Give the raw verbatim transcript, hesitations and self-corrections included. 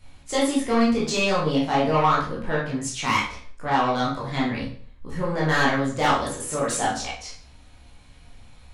"Says he's going to jail me if I go on to the Perkins tract," growled Uncle Henry, with whom the matter was doubtless a sore subject.